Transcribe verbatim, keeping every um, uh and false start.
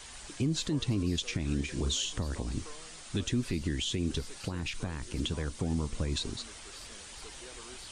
The instantaneous change was startling. The two figures seemed to flash back into their former places.